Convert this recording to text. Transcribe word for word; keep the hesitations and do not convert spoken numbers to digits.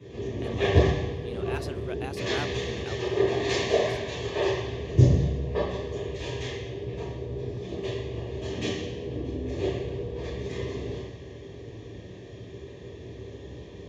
and then, you know, acid acid rap can help.